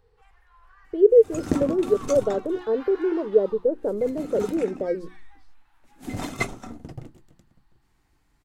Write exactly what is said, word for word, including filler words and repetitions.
PB కేసులలో ఎక్కువ భాగం అంతర్లీన వ్యాధితో సంబంధం కలిగి ఉంటాయి.